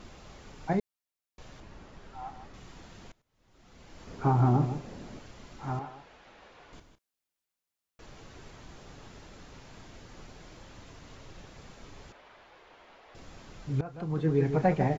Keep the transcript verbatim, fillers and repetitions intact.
हाँ हाँ हाँ। लत तो मुझे भी है, पता है क्या है।